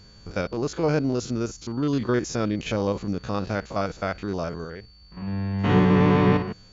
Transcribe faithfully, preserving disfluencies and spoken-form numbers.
with that. But let's go ahead and listen to this. It's a really great sounding cello from the Contact five factory library.